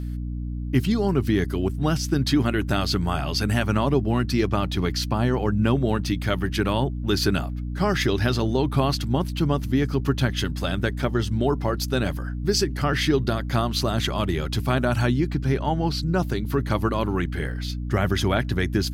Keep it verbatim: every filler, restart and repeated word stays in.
If you own a vehicle with less than two hundred thousand miles and have an auto warranty about to expire or no warranty coverage at all, listen up. CarShield has a low-cost month-to-month vehicle protection plan that covers more parts than ever. Visit carshield.com slash audio to find out how you could pay almost nothing for covered auto repairs. Drivers who activate this